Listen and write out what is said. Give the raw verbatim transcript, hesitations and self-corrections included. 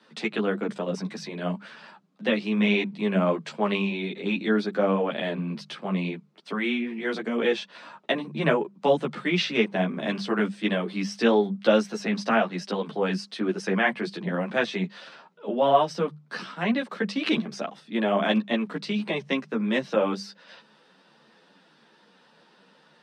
particular Goodfellas and Casino, that he made, you know, twenty-eight years ago and twenty-three years ago-ish. And, you know, both appreciate them and sort of, you know, he still does the same style. He still employs two of the same actors, De Niro and Pesci, while also kind of critiquing himself, you know, and, and critiquing, I think, the mythos